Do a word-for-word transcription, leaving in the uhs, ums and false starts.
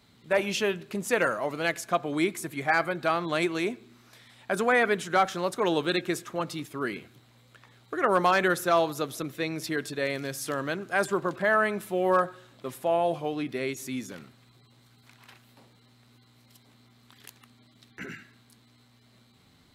that you should consider over the next couple weeks if you haven't done lately. As a way of introduction, let's go to Leviticus twenty-three. We're going to remind ourselves of some things here today in this sermon as we're preparing for the fall holy day season.